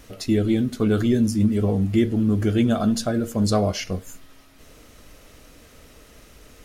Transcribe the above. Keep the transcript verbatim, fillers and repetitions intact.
Bakterien tolerieren sie in ihrer Umgebung nur geringe Anteile von Sauerstoff.